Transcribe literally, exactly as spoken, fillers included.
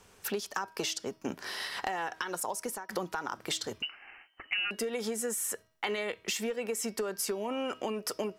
Pflicht abgestritten, äh, anders ausgesagt und dann abgestritten. Natürlich ist es eine schwierige Situation und, und